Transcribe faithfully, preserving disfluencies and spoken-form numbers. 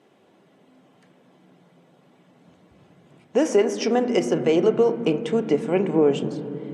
This instrument is available in two different versions.